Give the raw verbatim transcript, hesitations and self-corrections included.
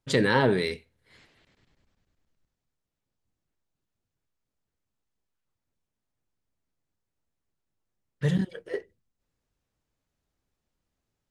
nave. Pero,